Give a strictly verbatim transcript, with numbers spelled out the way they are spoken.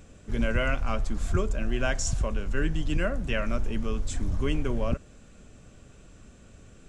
We're going to learn how to float and relax for the very beginner. They are not able to go in the water.